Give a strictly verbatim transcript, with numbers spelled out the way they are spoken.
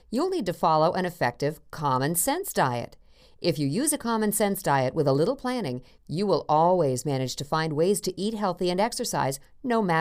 You'll need to follow an effective common sense diet. If you use a common sense diet with a little planning, you will always manage to find ways to eat healthy and exercise no matter